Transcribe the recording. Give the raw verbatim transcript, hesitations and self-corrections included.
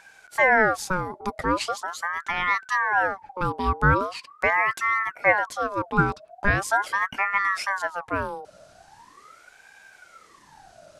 So, so the consciousness of the director may be abolished by altering the quality of the blood, passing through the convolutions of the brain.